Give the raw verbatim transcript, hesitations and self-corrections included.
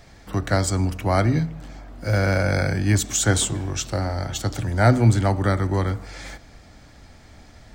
a casa mortuária uh, e esse processo está, está terminado. Vamos inaugurar agora